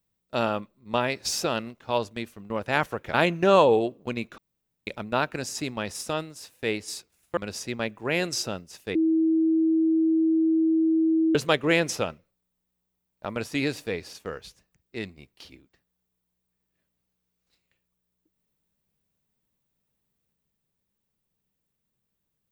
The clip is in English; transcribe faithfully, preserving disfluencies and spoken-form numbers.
um, my son calls me from North Africa. I know when he calls me, I'm not going to see my son's face. I'm going to see my grandson's face. There's my grandson. I'm going to see his face first. Isn't he cute?